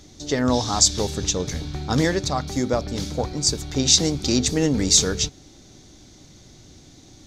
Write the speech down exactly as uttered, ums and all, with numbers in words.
General Hospital for Children. I'm here to talk to you about the importance of patient engagement and research